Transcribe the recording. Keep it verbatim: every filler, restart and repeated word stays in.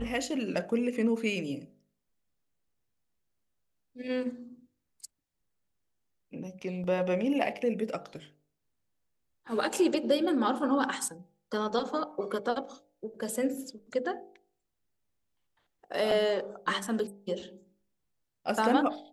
ملهاش الا كل فين وفين يعني. مم. لكن ب- بميل لاكل البيت اكتر. هو اكل البيت دايما معروف ان هو احسن كنظافه وكطبخ وكسنس وكده. آه، احسن بكتير. اصلا فاهمه.